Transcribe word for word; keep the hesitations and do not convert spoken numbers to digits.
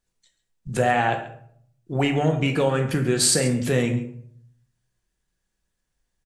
that we won't be going through this same thing